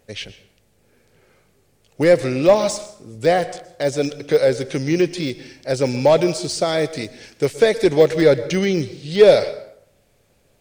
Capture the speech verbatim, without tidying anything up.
nation. We have lost that as, an, as a community, as a modern society. The fact that what we are doing here